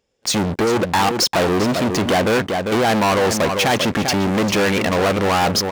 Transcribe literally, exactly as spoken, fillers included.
to build apps by linking together A I models like ChatGPT, Midjourney, and eleven Labs